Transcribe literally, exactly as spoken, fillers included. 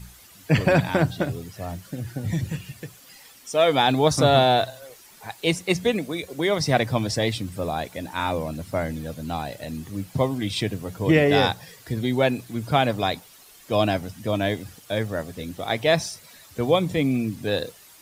at you all the time. So, man, what's uh, it's it's been we we obviously had a conversation for like an hour on the phone the other night, and we probably should have recorded yeah, that because yeah. we went we've kind of like gone over gone over over everything. But I guess the one thing that